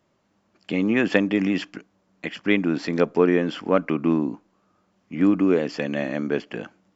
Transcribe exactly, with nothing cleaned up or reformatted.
can you scientists explain to Singaporeans what to do you do as an ambassador